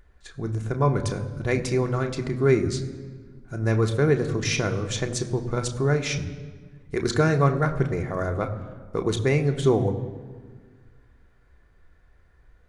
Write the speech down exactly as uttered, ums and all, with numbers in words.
with the thermometer at eighty or ninety degrees, and there was very little show of sensible perspiration. It was going on rapidly, however, but was being absorbed